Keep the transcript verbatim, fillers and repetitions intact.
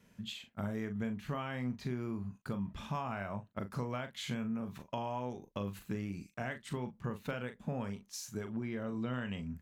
I have been trying to compile a collection of all of the actual prophetic points that we are learning